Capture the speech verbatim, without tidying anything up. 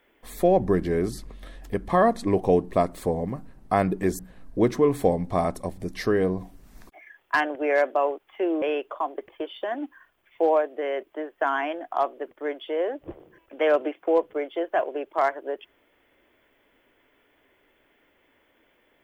four bridges, a Parrot lookout platform, and is which will form part of the trail. And we're about to a competition for the design of the bridges. There will be four bridges that will be part of the trail.